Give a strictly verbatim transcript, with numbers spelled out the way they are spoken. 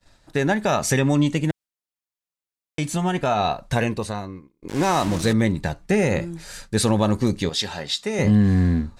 で、何かセレモニー的な、いつの間にかタレントさんがもう前面に立って、うん、で、その場の空気を支配して、うん、